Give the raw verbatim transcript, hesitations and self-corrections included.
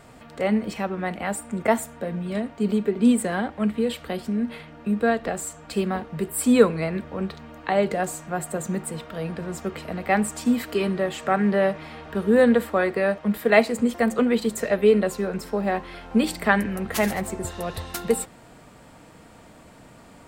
Denn ich habe meinen ersten Gast bei mir, die liebe Lisa, und wir sprechen über das Thema Beziehungen und all das, was das mit sich bringt. Das ist wirklich eine ganz tiefgehende, spannende, berührende Folge. Und vielleicht ist nicht ganz unwichtig zu erwähnen, dass wir uns vorher nicht kannten und kein einziges Wort bis